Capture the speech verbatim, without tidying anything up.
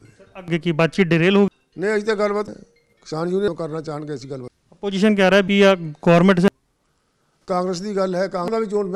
ਅੱਗੇ ਕੀ ਬਾਤਚੀਤ ਡਿਰੇਲ ਹੋ ਨਹੀਂ ਅਜੇ ਤਾਂ ਗੱਲਬਾਤ ਕਿਸਾਨ ਯੂਨੀਅਨ ਕਰਨਾ ਚਾਹਣਗੇ ਅਸੀਂ ਗੱਲਬਾਤ। ਅਪੋਜੀਸ਼ਨ ਕਹਿ ਰਿਹਾ ਵੀ ਆ ਗੌਰਮੈਂਟ ਕਾਂਗਰਸ ਦੀ ਗੱਲ ਹੈ, ਕਾਂਗਰਸ ਦਾ ਵੀ ਚੋਣ